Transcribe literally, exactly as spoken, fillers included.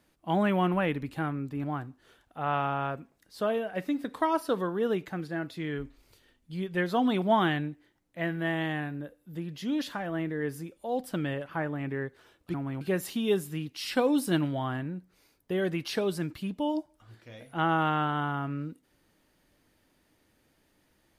only one way to become the one. Uh, so I, I think the crossover really comes down to you. There's only one, and then the Jewish Highlander is the ultimate Highlander because he is the chosen one. They are the chosen people. Okay. Um.